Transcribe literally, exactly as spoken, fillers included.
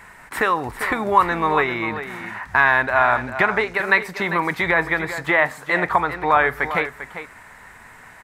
Till two one in the lead. And um, going to be get the next achievement, which you guys are going to suggest in the comments below for Kate.